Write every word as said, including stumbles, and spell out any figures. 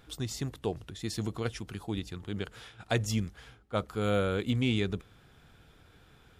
симптом. То есть если вы к врачу приходите, например, один, как э, имея